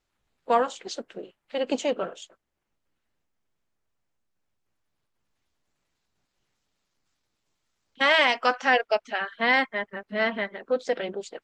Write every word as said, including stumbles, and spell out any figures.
করস না তো তুই তুই তো কিছুই করস না। হ্যাঁ কথার কথা, হ্যাঁ হ্যাঁ হ্যাঁ হ্যাঁ হ্যাঁ হ্যাঁ বুঝতে পারি বুঝতে